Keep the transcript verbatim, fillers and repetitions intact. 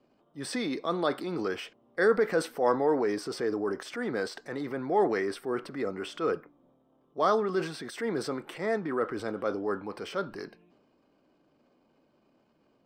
You see, unlike English, Arabic has far more ways to say the word extremist and even more ways for it to be understood. While religious extremism can be represented by the word mutashaddid,